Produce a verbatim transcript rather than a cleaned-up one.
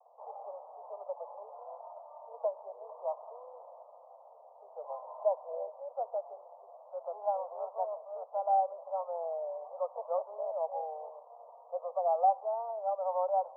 see some of the behavior, see if I can move your feet. Seems like I can set the sala, viste come digo che giochi o con questa saga larga e vamos a favorear